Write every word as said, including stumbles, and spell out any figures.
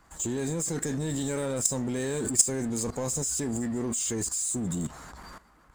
Через несколько дней Генеральная Ассамблея и Совет Безопасности выберут шесть судей.